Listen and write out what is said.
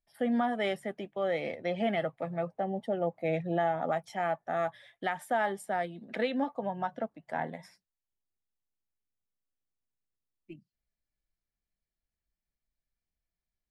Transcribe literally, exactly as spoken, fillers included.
soy más de ese tipo de, de género, pues me gusta mucho lo que es la bachata, la salsa y ritmos como más tropicales. Sí.